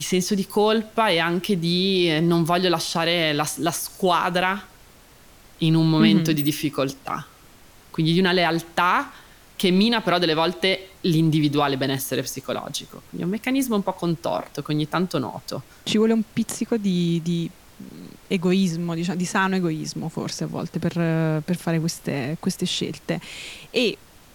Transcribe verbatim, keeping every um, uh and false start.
senso di colpa e anche di non voglio lasciare la, la squadra in un momento mm-hmm. di difficoltà, quindi di una lealtà che mina però delle volte l'individuale benessere psicologico. Quindi è un meccanismo un po' contorto che ogni tanto noto. Ci vuole un pizzico di, di egoismo, diciamo, di sano egoismo forse a volte per, per fare queste, queste scelte. E